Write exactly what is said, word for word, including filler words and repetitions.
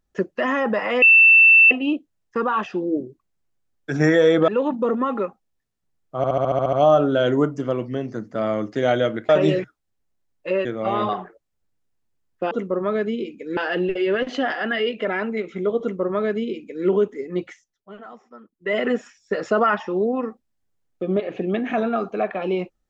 سبتها بقالي سبع شهور. اللي هي ايه بقى؟ لغة برمجة. اه ال- الويب ديفلوبمنت انت قلت لي عليها قبل كده دي. اه كده اه. آه، فلغة البرمجة دي، لا- يا باشا انا ايه كان عندي في لغة البرمجة دي لغة نيكست، وانا اصلا دارس سبع شهور في الم- في المنحة اللي انا قلت لك عليها.